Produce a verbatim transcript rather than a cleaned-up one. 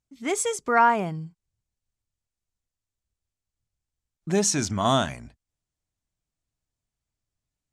This is Brian. This is mine.